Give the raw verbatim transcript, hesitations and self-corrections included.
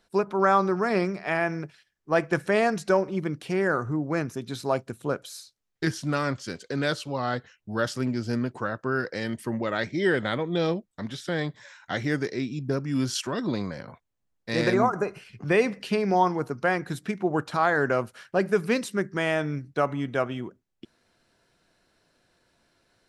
flip around the ring, and like the fans don't even care who wins. They just like the flips. It's nonsense. And that's why wrestling is in the crapper. And from what I hear, and I don't know, I'm just saying, I hear the A E W is struggling now. And yeah, they are. They they came on with a bang because people were tired of like the Vince McMahon W W E.